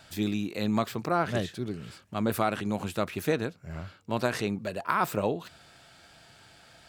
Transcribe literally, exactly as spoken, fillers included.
Willy en Max van Praag is. Nee, tuurlijk niet. Maar mijn vader ging nog een stapje verder. Ja. Want hij ging bij de AVRO...